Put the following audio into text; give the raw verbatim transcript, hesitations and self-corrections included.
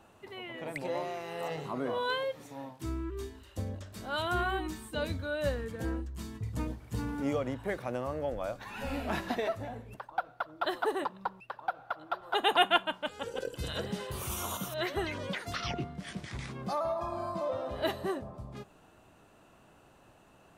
크림 먹어. 다음에. 아, so good. 이거 리필 가능한 건가요?